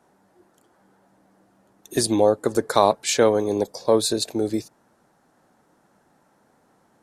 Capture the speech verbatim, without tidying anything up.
Is Mark of the Cop showing in the closest movie theatre